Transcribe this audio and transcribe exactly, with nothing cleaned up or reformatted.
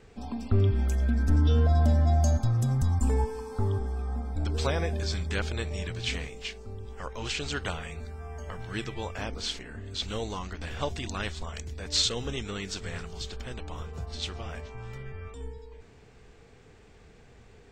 The planet is in definite need of a change. Our oceans are dying. Our breathable atmosphere is no longer the healthy lifeline that so many millions of animals depend upon to survive.